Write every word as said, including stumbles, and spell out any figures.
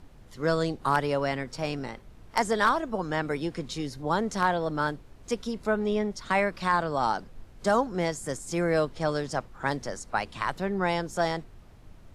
Thrilling audio entertainment. As an Audible member, you can choose one title a month to keep from the entire catalog. Don't miss The Serial Killer's Apprentice by Katherine Ramsland